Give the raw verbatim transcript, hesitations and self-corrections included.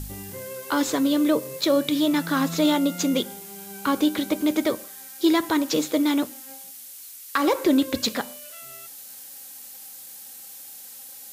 ఆ సమయంలో చోటుయే నాకు ఆశ్రయాన్నిచ్చింది. అదే కృతజ్ఞతతో ఇలా పనిచేస్తున్నాను. అలా తుని పిచ్చుక.